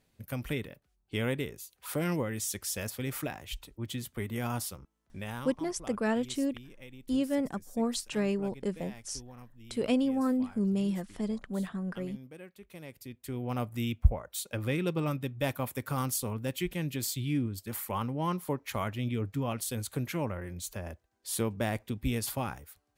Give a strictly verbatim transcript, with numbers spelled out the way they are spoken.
Completed. Here it is. Firmware is successfully flashed, which is pretty awesome. Now, witness the gratitude even a poor stray will evince to anyone who may have fed it when hungry. I mean, better to connect it to one of the ports available on the back of the console that you can just use the front one for charging your DualSense controller instead. So back to P S five.